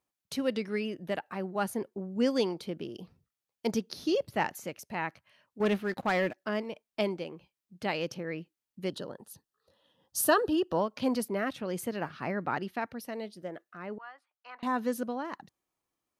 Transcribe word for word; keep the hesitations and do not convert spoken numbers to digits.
to a degree that I wasn't willing to be. And to keep that six pack would have required unending dietary vigilance. Some people can just naturally sit at a higher body fat percentage than I was and have visible abs.